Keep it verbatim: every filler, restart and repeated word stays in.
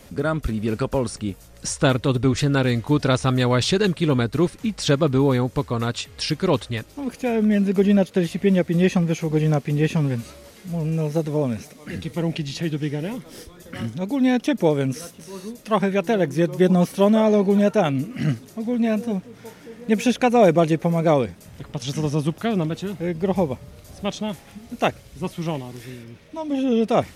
Grand Prix Wielkopolski. Start odbył się na rynku, trasa miała siedem kilometrów i trzeba było ją pokonać trzykrotnie. No, chciałem między godzina czterdzieści pięć a pięćdziesiąt, wyszło godzina pięćdziesiąt, więc no, zadowolony jestem. Jakie warunki dzisiaj do biegania? Ogólnie ciepło, więc trochę wiatelek w jedną stronę, ale ogólnie ten, ogólnie to nie przeszkadzały, bardziej pomagały. Jak patrzę, co to za zupka na mecie? Grochowa. Smaczna? Tak. Zasłużona, rozumiem. No myślę, że tak.